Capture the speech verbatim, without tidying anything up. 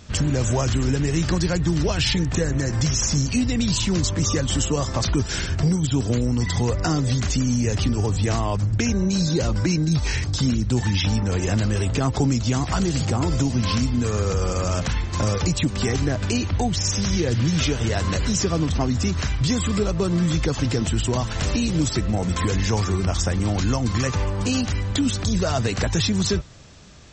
La voix de l'Amérique en direct de Washington D C. Une émission spéciale ce soir parce que nous aurons notre invité qui nous revient, Benny, Benny qui est d'origine, un Américain, comédien américain d'origine euh, euh, éthiopienne et aussi euh, nigériane. Il sera notre invité, bien sûr de la bonne musique africaine ce soir et nos segments habituels, Georges Leonard Sagnon, l'anglais et tout ce qui va avec. Attachez-vous cette